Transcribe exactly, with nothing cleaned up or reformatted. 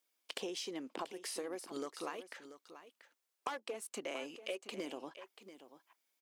education and public service look like? Our guest today, Ed Knittel,